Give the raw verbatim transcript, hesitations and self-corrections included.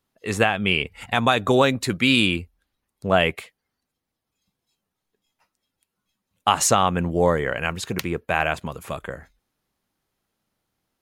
Is that me? Am I going to be like Assam in Warrior, and I'm just going to be a badass motherfucker?